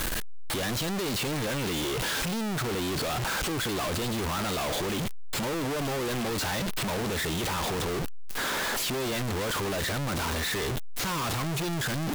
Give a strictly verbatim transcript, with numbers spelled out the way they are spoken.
眼前这群人里拎出了一个，就是老奸巨猾的老狐狸，谋国谋人谋财，谋的是一塌糊涂。薛延陀出了这么大的事，大唐君臣